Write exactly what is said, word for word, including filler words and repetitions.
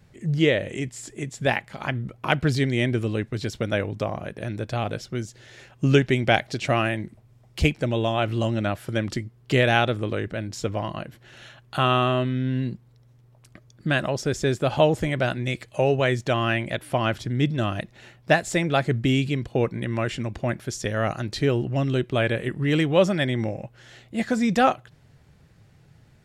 Yeah, it's it's that. I'm, I presume the end of the loop was just when they all died, and the TARDIS was looping back to try and keep them alive long enough for them to get out of the loop and survive. Um, Matt also says the whole thing about Nick always dying at five to midnight, that seemed like a big, important emotional point for Sarah until one loop later it really wasn't anymore. Yeah, because he ducked.